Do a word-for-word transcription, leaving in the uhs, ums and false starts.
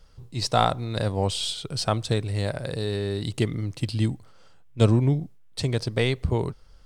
i starten af vores samtale her øh, igennem dit liv. Når du nu tænker tilbage på